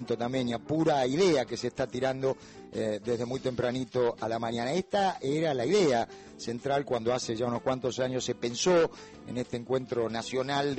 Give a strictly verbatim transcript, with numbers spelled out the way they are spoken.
también a pura idea que se está tirando eh, desde muy tempranito a la mañana. Esta era la idea central cuando hace ya unos cuantos años se pensó en este encuentro nacional